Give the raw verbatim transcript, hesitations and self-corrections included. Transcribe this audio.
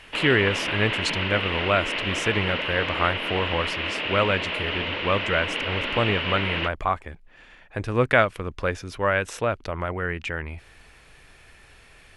Curious and interesting, nevertheless, to be sitting up there behind four horses, well-educated, well-dressed, and with plenty of money in my pocket, and to look out for the places where I had slept on my weary journey.